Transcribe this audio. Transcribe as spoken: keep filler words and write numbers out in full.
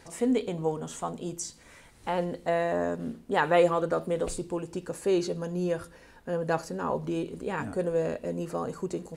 Wat vinden inwoners van iets? En uh, ja, wij hadden dat middels die politieke cafés een manier. Uh, we dachten, nou, op die, ja, ja. kunnen we in ieder geval goed in contact